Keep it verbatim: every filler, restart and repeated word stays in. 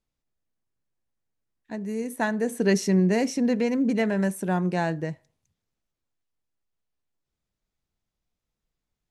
Hadi sende sıra şimdi. Şimdi benim bilememe sıram geldi.